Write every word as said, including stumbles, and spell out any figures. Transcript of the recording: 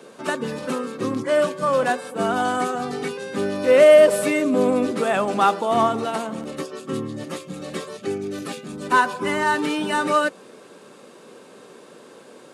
Tá dentro do meu coração. Esse mundo é uma bola. Até a minha amor